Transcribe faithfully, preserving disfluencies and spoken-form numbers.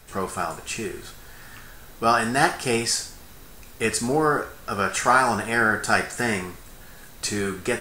profile to choose. Well, in that case, it's more of a trial and error type thing to get